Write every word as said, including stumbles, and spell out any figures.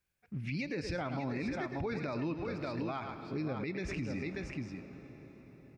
Vinha descer a mão neles depois da luta, coisa bem esquisita.